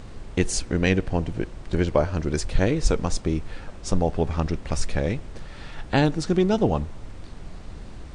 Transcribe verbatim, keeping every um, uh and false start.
its remainder upon divi division by one hundred is k, so it must be some multiple of one hundred plus k. And there's going to be another one.